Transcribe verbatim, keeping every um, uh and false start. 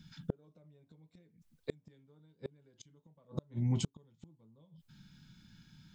pero también como que entiendo en el, en el hecho y lo comparo también mucho con el fútbol, ¿no?